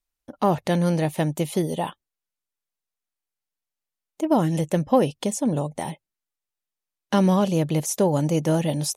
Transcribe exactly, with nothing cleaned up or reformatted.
artonhundrafemtiofyra. Det var en liten pojke som låg där. Amalie blev stående i dörren och